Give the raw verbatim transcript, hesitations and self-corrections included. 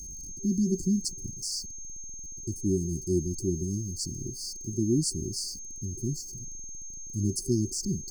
may be the consequence, if we are not able to avail ourselves of the resource in question and its full extent.